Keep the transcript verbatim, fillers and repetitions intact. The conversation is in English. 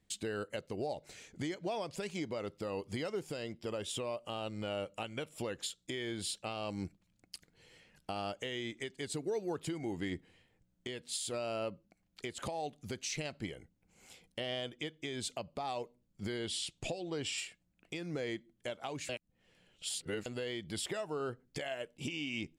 stare at the wall. The while I'm thinking about it, though, the other thing that I saw on uh, on Netflix is um, uh, a it, it's a World War Two movie. It's uh, it's called The Champion, and it is about this Polish inmate at Auschwitz, and they discover that he